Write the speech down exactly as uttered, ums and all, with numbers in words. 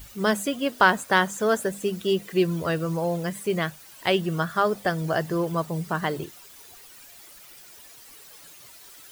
ꯃꯁꯤꯒꯤ pasta sauce ꯑꯁꯤꯒꯤ ꯀ꯭ꯔꯤꯝ ꯑꯣꯏꯕ ꯃꯑꯣꯡ ꯑꯁꯤꯅ ꯑꯩꯒꯤ ꯃꯍꯥꯎ ꯇꯪꯕ ꯑꯗꯨ ꯃꯄꯨꯡ ꯐꯥꯍꯜꯂꯤ꯫